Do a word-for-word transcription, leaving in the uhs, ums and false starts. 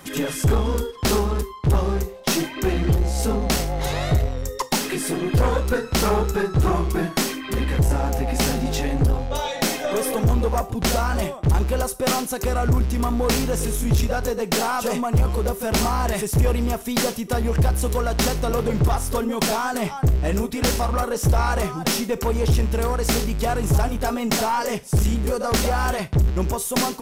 Ti ascolto e poi ci penso, che sono troppe, troppe, troppe le cazzate che stai dicendo. Questo mondo va a puttane, anche la speranza che era l'ultima a morire si è suicidata ed è grave. C'è un maniaco da fermare, se sfiori mia figlia ti taglio il cazzo con l'accetta, lo do in pasto al mio cane. È inutile farlo arrestare, uccide poi esce in tre ore se dichiara insanità mentale. Silvio da odiare, non posso manco